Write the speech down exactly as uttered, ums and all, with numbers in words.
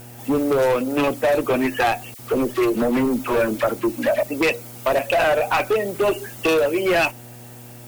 haciendo notar con esa con ese momento en particular. Así que para estar atentos, todavía